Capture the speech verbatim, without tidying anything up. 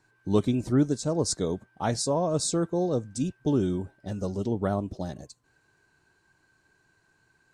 Looking through the telescope, I saw a circle of deep blue and the little round planet.